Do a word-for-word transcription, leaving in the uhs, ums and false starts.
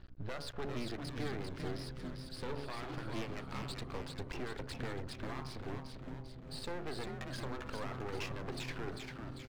Thus with these experiences, so far from being an obstacle to the pure experience philosophy, serve as an excellent corroboration of its truth.